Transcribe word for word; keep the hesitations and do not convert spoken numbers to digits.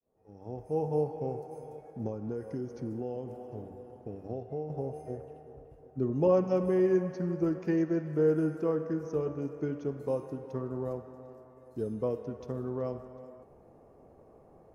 Oh, ho, ho, ho. My neck is too long. Oh, ho, ho, ho, ho, ho. Never mind, I made it into the cave and bed is dark inside this bitch. I'm about to turn around. Yeah, I'm about to turn around.